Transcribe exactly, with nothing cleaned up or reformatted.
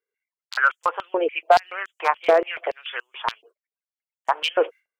a los pozos municipales que hace años que no se usan. También los